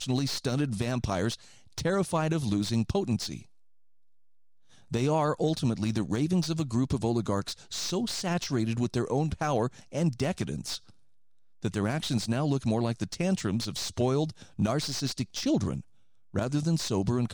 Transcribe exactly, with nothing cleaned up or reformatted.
stunted vampires terrified of losing potency. They are ultimately the ravings of a group of oligarchs so saturated with their own power and decadence that their actions now look more like the tantrums of spoiled, narcissistic children rather than sober and